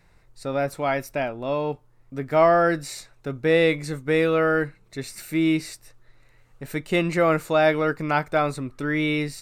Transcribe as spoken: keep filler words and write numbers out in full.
So that's why it's that low. The guards, the bigs of Baylor, just feast. If Akinjo and Flagler can knock down some threes,